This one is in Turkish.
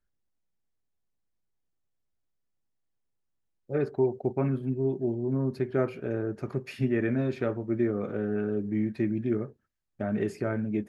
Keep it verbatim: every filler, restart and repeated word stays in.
Evet, ko kopan uzunluğu, uzunluğu tekrar e, takıp yerine şey yapabiliyor, e, büyütebiliyor. Yani eski haline